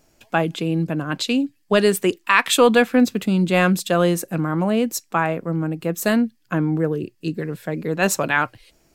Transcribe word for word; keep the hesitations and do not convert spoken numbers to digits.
by Jane Bonacci. What is the actual difference between jams, jellies, and marmalades by Ramona Gibson? I'm really eager to figure this one out.